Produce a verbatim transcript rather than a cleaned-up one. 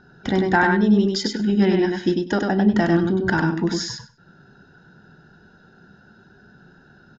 trenta anni Mitch può vivere in affitto all'interno di un campus.